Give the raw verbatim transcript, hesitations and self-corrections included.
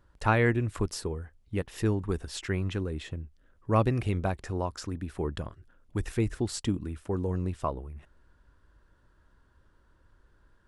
Tired and footsore, yet filled with a strange elation, Robin came back to Locksley before dawn, with faithful Stuteley forlornly following.